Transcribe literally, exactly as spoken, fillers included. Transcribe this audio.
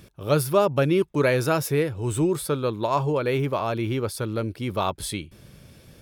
غزوہ بنی قُرَیظَہ سے حضور صلی اللہ علیہ و آلہ وسلم کی واپسی